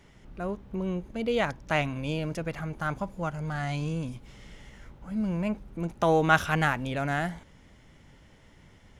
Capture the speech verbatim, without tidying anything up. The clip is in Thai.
แล้วมึงไม่ได้อยากแต่งนี่มึงจะไปทำตามครอบครัวทำไมโอ้ยมึงแม่งมึงโตมาขนาดนี้แล้วนะ